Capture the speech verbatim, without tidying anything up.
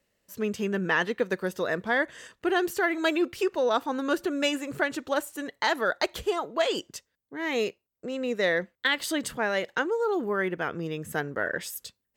maintain the magic of the Crystal Empire, but I'm starting my new pupil off on the most amazing friendship lesson ever. I can't wait. Right. Me neither. Actually, Twilight, I'm a little worried about meeting Sunburst.